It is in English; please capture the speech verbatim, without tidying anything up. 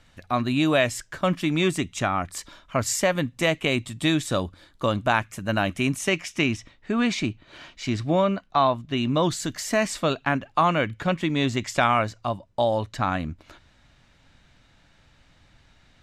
on the U S country music charts, her seventh decade to do so, going back to the nineteen sixties. Who is she? She's one of the most successful and honoured country music stars of all time.